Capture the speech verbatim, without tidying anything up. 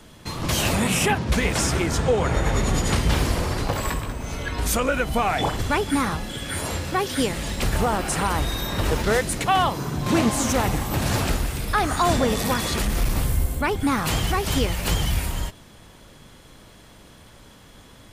This is order. Solidify. Right now. Right here. Clouds high. The birds call. Wind strider. I'm always watching. Right now. Right here.